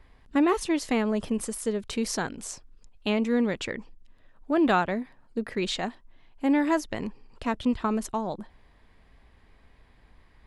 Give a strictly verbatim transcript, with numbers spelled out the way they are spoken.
My master's family consisted of two sons, Andrew and Richard, one daughter, Lucretia, and her husband, Captain Thomas Auld.